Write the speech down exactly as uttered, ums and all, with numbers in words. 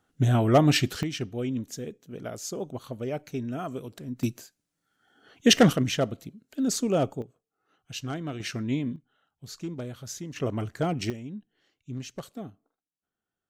מהעולם השטחי שבו היא נמצאת ולעסוק בחוויה כנה ואותנטית. יש כאן חמישה בתים, תנסו לעקוב. השניים הראשונים עוסקים ביחסים של המלכה ג'יין עם משפחתה.